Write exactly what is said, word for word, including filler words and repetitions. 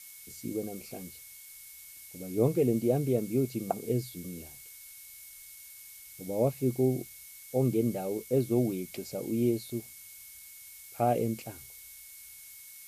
isiwe namhlanje ngoba yonke lento ihambi ihambi yothi ngqo ezweni lakhe ngoba wafika ongendawo ezowexisa uYesu pha enhlango